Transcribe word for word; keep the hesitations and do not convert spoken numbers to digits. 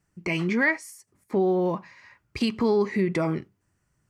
dangerous for people who don't